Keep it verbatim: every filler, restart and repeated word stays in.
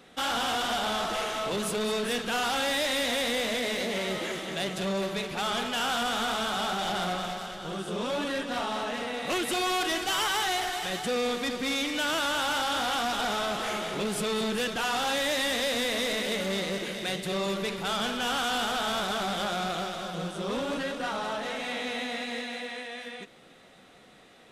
हुजूर दाए मैं जो बिखाना हुजूर दाए हुजूर दाए मैं जो भी पीना हुजूर दाए मैं जो बिखाना